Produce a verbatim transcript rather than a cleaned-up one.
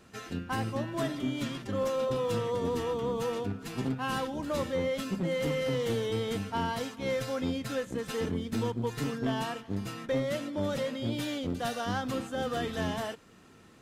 a como el litro, a uno veinte. Ay, qué bonito es ese ritmo popular. Ven, morenita, vamos a bailar.